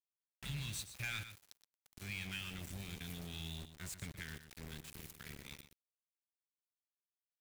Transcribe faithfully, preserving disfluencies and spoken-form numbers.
almost half the amount of wood in the wall as compared to conventional framing.